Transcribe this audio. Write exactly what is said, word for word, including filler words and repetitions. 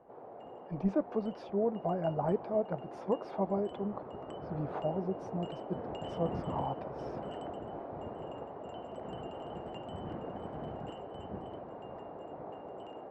In dieser Position war er Leiter der Bezirksverwaltung sowie Vorsitzender des Bezirksrates.